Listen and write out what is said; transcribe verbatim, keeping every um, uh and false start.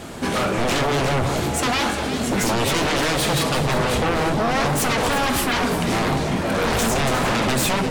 Ça va? Vous avez fait déjà sur cette intervention? Ouais, c'est la première fois. Bien sûr.